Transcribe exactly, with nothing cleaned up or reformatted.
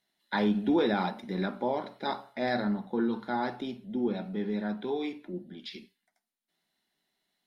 Ai due lati della porta erano collocati due abbeveratoi pubblici.